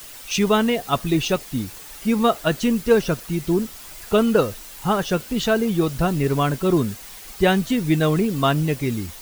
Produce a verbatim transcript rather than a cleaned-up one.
शिवाने आपली शक्ती किंवा अचिंत्य शक्तीतून स्कंद हा शक्तिशाली योद्धा निर्माण करून त्यांची विनवणी मान्य केली.